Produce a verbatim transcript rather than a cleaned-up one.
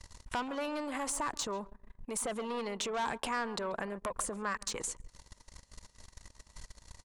Fumbling in her satchel, Miss Evelina drew out a candle and a box of matches.